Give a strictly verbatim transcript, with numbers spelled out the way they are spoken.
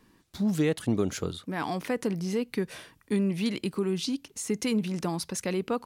pouvait être une bonne chose. Mais en fait, elle disait qu'une ville écologique, c'était une ville dense. Parce qu'à l'époque,